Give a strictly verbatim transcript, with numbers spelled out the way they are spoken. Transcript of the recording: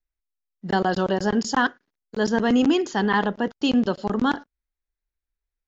D'aleshores ençà, l'esdeveniment s'anà repetint de forma